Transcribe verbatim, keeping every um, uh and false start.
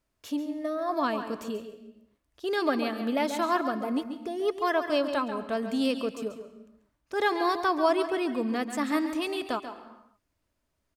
खिन्न भएको थिएँ किनभने हामीलाई सहरभन्दा निकै परको एउटा होटल दिइएको थियो, तर म त वरिपरि घुम्न चाहन्थेँ नि त।